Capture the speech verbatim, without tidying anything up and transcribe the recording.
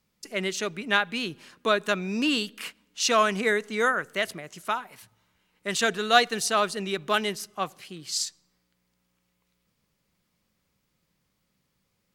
and it shall be not be, but the meek shall inherit the earth. That's Matthew five. And shall delight themselves in the abundance of peace.